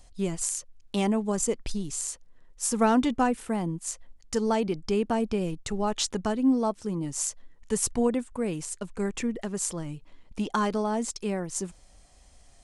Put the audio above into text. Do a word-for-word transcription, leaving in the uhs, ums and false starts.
Yes, Anna was at peace, surrounded by friends, delighted day by day to watch the budding loveliness, the sportive grace of Gertrude Eversley, the idolized heiress of